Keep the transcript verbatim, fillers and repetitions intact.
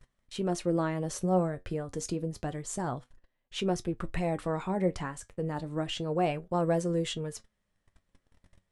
She must rely on a slower appeal to Stephen's better self. She must be prepared for a harder task than that of rushing away while resolution was